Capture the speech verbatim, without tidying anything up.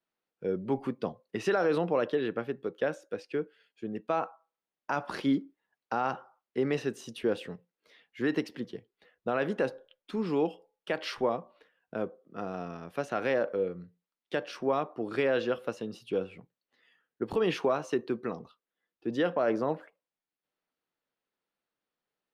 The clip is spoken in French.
euh, beaucoup de temps. Et c'est la raison pour laquelle je n'ai pas fait de podcast, parce que je n'ai pas appris à aimer cette situation. Je vais t'expliquer. Dans la vie, tu as toujours quatre choix, euh, euh, face à ré- euh, quatre choix pour réagir face à une situation. Le premier choix, c'est de te plaindre. Te dire, par exemple,